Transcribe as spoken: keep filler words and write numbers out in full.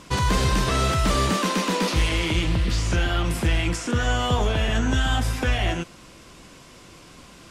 Change something slow enough and